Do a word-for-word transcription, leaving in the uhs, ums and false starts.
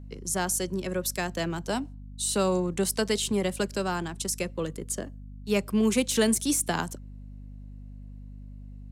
zásadní evropská témata jsou dostatečně reflektována v české politice? Jak může členský stát